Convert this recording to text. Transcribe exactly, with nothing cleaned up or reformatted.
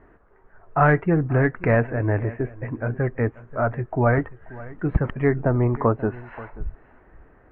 Arterial blood gas analysis and other tests are required to separate the main causes.